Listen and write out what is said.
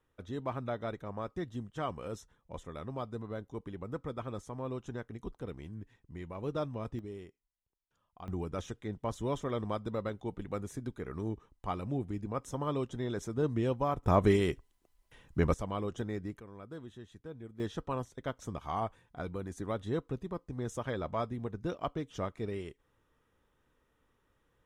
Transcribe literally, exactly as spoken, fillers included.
රජයේ බහණ්ඩාගාරික අමාත්‍ය gym Chalmers ඔස්ට්‍රේලියානු මධ්‍යම බැංකුව පිළිබඳ ප්‍රධාන සමාලෝචනයක් නිකුත් කරමින් මේ බව දන්වා තිබේ. අනුව දශකයෙන් පසු ඔස්ට්‍රේලියානු මධ්‍යම බැංකුව පිළිබඳ සිදු කෙරෙනු පළමු විධිමත් සමාලෝචනය ලෙසද මෙය වාර්තාවේ. මෙම සමාලෝචනයේදී කරන ලද විශේෂිත නිර්දේශ පනස් එකක් සඳහා ඇල්බර්නිසි රජය ප්‍රතිපත්තිමය සහාය ලබා දීමටද අපේක්ෂා කෙරේ.